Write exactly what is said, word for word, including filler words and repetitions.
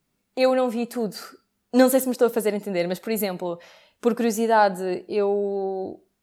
eu não vi tudo. Não sei se me estou a fazer entender, mas, por exemplo, por curiosidade, eu